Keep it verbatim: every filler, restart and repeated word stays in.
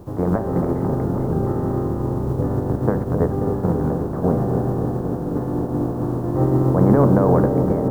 The investigation continues. The search for this victim and his twin. When you don't know where to begin,